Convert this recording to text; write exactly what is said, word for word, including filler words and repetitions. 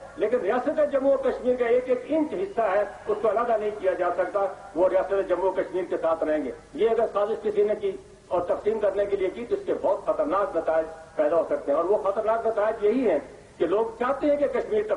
लेकिन रियासत जम्मू और कश्मीर का एक एक इंच हिस्सा है, उसको अलग नहीं किया जा सकता। वो रियासत जम्मू और कश्मीर के साथ रहेंगे। ये अगर साजिश किसी ने की और तकसीम करने के लिए की तो इसके बहुत खतरनाक नतायज पैदा हो सकते हैं। और वो खतरनाक नतायज यही है कि लोग चाहते हैं कि कश्मीर